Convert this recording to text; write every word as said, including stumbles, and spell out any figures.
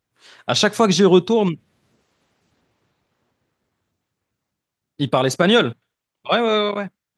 À chaque fois que j'y retourne il parle espagnol? Ouais, ouais, ouais, ouais.